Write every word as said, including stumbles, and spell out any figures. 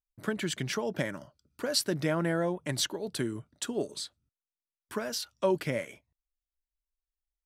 Printer's control panel. Press the down arrow and scroll to Tools. Press OK.